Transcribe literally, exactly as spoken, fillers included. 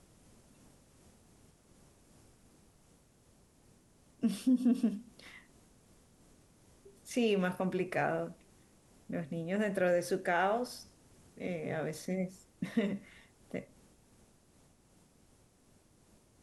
Sí, más complicado. Los niños dentro de su caos, eh, a veces te-